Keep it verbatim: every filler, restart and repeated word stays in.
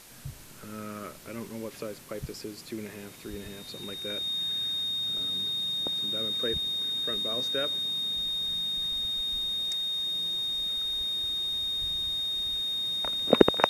Uh, I don't know what size pipe this is, two and a half, three and a half, something like that. Um, some diamond pipe front bow step.